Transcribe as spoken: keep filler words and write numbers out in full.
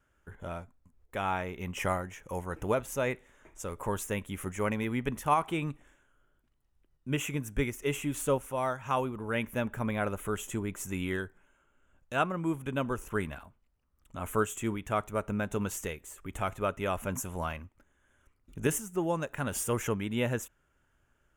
uh, guy in charge over at the website. So, of course, thank you for joining me. We've been talking Michigan's biggest issues so far, how we would rank them coming out of the first two weeks of the year. And I'm going to move to number three now. Now, first two, we talked about the mental mistakes. We talked about the offensive line. This is the one that kind of social media has